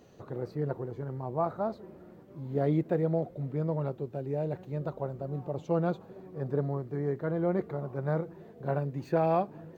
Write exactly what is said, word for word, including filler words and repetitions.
los que reciben las jubilaciones más bajas, y ahí estaríamos cumpliendo con la totalidad de las quinientas cuarenta mil personas entre Montevideo y Canelones que van a tener garantizada